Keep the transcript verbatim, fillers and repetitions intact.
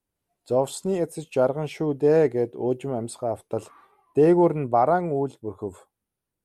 Зовсны эцэст жаргана шүү дээ гээд уужим амьсгаа автал дээгүүр нь бараан үүл бүрхэв.